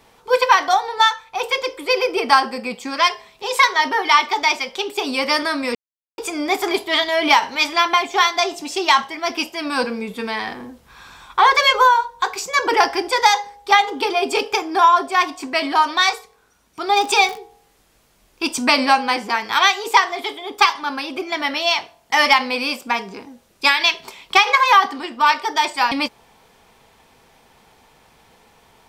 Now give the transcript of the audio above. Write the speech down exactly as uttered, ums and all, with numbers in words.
Bu sefer de onunla estetik güzeli diye dalga geçiyorlar. İnsanlar böyle arkadaşlar, kimseye yaranamıyor. İçin nasıl istiyorsan öyle yap. Mesela ben şu anda hiçbir şey yaptırmak istemiyorum yüzüme. Ama tabii bu akışına bırakınca da yani gelecekte ne olacağı hiç belli olmaz. Bunun için hiç belli olmaz yani. Ama insanların sözünü takmamayı, dinlememeyi öğrenmeliyiz bence. Yani kendi hayatımız bu arkadaşlar.